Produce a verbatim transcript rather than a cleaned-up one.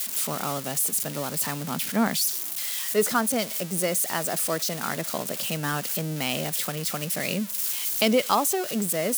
for all of us that spend a lot of time with entrepreneurs. This content exists as a Fortune article that came out in May of twenty twenty-three. And it also exists